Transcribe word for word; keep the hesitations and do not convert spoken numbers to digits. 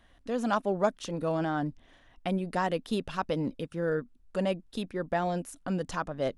there's an awful ruction going on, and you got to keep hopping if you're going to keep your balance on the top of it.